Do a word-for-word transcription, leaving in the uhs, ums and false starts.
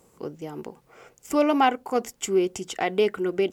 Odhiambo. Thuolo mar koth chwe tich adek nobed